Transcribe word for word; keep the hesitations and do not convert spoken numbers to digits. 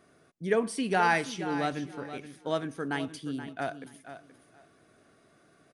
You don't see guys shoot eleven for eleven for nineteen. Uh,